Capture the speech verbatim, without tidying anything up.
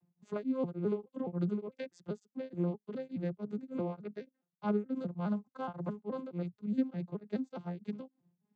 Fly ഓവറുകളോ റോഡുകളോ express വേകളോ railway പദ്ധതികളോ ആകട്ടെ അവയുടെ നിർമ്മാണം കാർബൺ പുറന്തള്ളൽ തുല്യമായി കുറയ്ക്കാൻ സഹായിക്കുന്നു.